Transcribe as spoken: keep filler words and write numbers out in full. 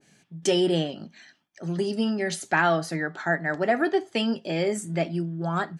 dating, leaving your spouse or your partner, whatever the thing is that you want